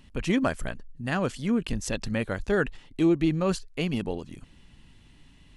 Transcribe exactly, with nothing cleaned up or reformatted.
But you, my friend, now if you would consent to make our third, it would be most amiable of you.